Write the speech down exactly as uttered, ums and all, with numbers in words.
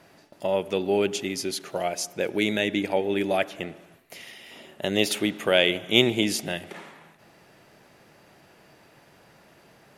of the Lord Jesus Christ, that we may be holy like him. And this we pray in his name.